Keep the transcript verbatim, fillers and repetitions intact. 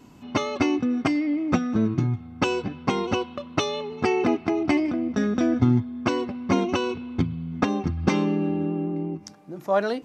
And then finally,